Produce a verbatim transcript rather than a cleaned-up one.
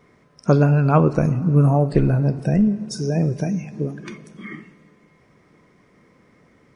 अल्लाह ने ना बताई, गुनाहों की अल्लाह ने बताई, सजाएं बताई हैं कुरान।